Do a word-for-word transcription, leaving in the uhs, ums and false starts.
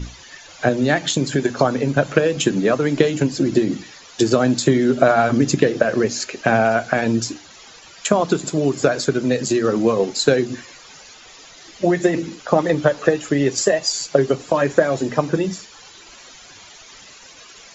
And the action through the Climate Impact Pledge and the other engagements that we do, designed to uh, mitigate that risk uh, and chart us towards that sort of net zero world. So with the Climate Impact Pledge, we assess over five thousand companies